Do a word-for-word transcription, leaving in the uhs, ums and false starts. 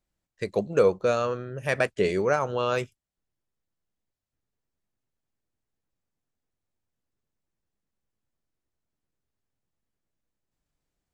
thì cũng được uh, hai ba triệu đó ông ơi.